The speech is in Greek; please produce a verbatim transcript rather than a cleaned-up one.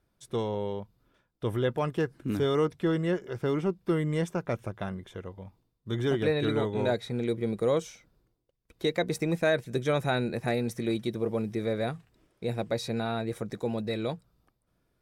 στο... Το βλέπω, αν και ναι. θεωρώ ότι και ο Ινιέ... θεωρούσα ότι το Ινιέστα κάτι θα κάνει, ξέρω εγώ. Δεν ξέρω για ποιο λόγο. Εντάξει, είναι λίγο πιο μικρός και κάποια στιγμή θα έρθει. Δεν ξέρω αν θα, θα είναι στη λογική του προπονητή βέβαια ή αν θα πάει σε ένα διαφορετικό μοντέλο.